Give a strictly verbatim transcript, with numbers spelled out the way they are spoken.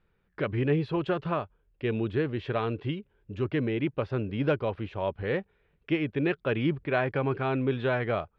کبھی نہیں سوچا تھا کہ مجھے وشرانتھی، جو کہ میری پسندیدہ کافی شاپ ہے، کے اتنے قریب کرایے کا مکان مل جائے گا!